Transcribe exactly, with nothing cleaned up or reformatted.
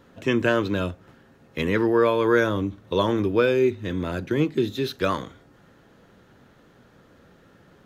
ten times now, and everywhere all around along the way, and my drink is just gone.